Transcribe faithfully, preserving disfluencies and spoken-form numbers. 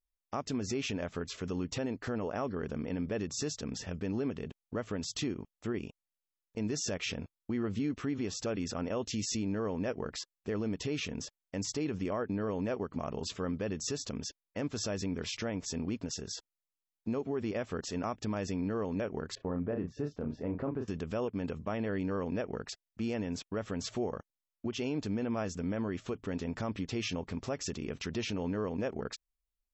Optimization efforts for the lieutenant kernel algorithm in embedded systems have been limited. Reference two, three. In this section, we review previous studies on L T C neural networks, their limitations, and state-of-the-art neural network models for embedded systems, emphasizing their strengths and weaknesses. Noteworthy efforts in optimizing neural networks for embedded systems encompass the development of binary neural networks, B N Ns, reference four, which aim to minimize the memory footprint and computational complexity of traditional neural networks.